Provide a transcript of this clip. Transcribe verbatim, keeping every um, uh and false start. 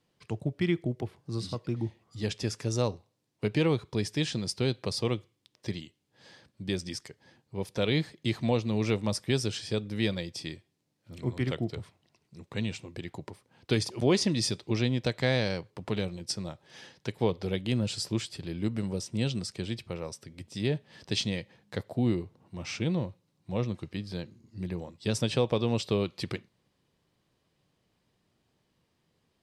Штуку перекупов за сатыгу. Я, я ж тебе сказал. Во-первых, PlayStation стоят по сорок три без диска. Во-вторых, их можно уже в Москве за шестьдесят два найти. У ну, перекупов. Так-то. Ну, конечно, у перекупов. То есть восемьдесят уже не такая популярная цена. Так вот, дорогие наши слушатели, любим вас нежно. Скажите, пожалуйста, где, точнее, какую машину можно купить за миллион? Я сначала подумал, что, типа,